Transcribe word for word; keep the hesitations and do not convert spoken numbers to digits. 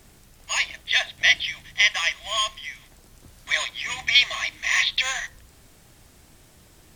I have just met you, and I love you. Will you be my master?